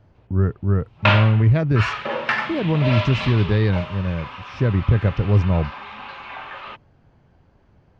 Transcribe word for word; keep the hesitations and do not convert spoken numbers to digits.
R -r you know, and we had this, we had one of these just the other day in a, in a Chevy pickup that wasn't all